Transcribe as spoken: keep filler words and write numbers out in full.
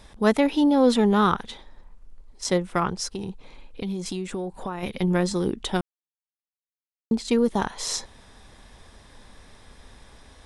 "Whether he knows or not," said Vronsky, in his usual quiet and resolute tone, "nothing to do with us."